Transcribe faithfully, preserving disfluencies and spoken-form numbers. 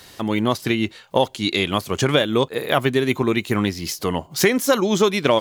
i nostri occhi e il nostro cervello a vedere dei colori che non esistono, senza l'uso di droghe.